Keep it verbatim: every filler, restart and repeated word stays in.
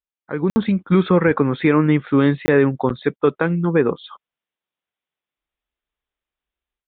Algunos incluso reconocieron la influencia de un concepto tan novedoso.